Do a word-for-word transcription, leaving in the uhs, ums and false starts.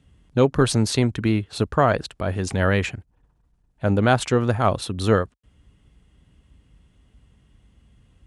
No person seemed to be surprised by his narration, and the master of the house observed,